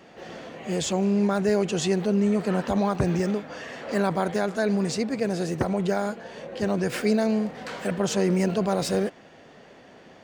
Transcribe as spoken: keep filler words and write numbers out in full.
Eh, son más de ochocientos niños que no estamos atendiendo en la parte alta del municipio y que necesitamos ya que nos definan el procedimiento para hacer